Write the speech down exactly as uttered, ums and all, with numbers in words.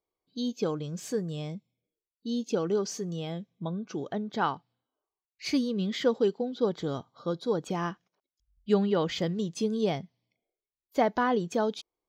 一九零四年、一九六四年盟主恩照，是一名社会工作者和作家，拥有神秘经验。在巴黎郊区